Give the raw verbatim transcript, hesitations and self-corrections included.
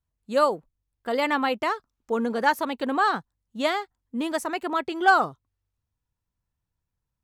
யோவ், கல்யாணம் ஆயிட்டா பொண்ணுங்க தான் சமைக்கணுமா? ஏன் நீங்க சமைக்க மாட்டீங்களோ?